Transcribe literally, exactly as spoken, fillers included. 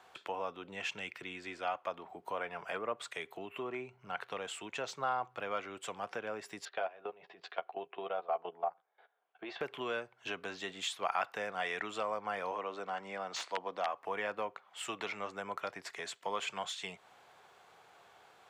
z pohľadu dnešnej krízy západu ku koreňom európskej kultúry, na ktoré súčasná, prevažujúco materialistická a hedonistická kultúra zabudla. Vysvetľuje, že bez dedičstva Atén a Jeruzalema je ohrozená nielen sloboda a poriadok, súdržnosť demokratickej spoločnosti,